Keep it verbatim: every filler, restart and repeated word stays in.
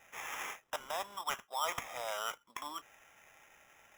A man with white hair, blue